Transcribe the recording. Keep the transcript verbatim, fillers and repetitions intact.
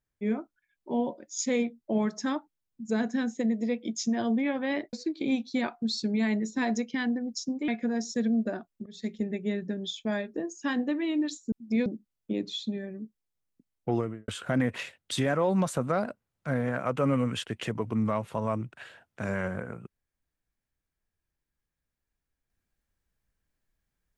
diyor. O şey ortam zaten seni direkt içine alıyor ve diyorsun ki iyi ki yapmışım. Yani sadece kendim için değil, arkadaşlarım da bu şekilde geri dönüş verdi. Sen de beğenirsin diyor diye düşünüyorum. Olabilir. Hani ciğer olmasa da e, Adana'nın işte kebabından falan e,